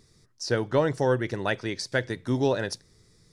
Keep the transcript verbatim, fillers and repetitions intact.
So going forward, we can likely expect that Google and its